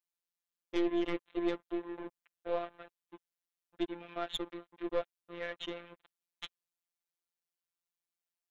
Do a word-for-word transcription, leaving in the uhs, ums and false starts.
biri mu maaso g'ejjuba lya kyenvu.